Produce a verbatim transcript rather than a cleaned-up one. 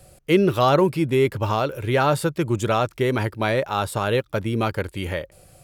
ان غاروں کی دیکھ بھال ریاست گجرات کے محکمہ آثار قدیمہ کرتی ہے۔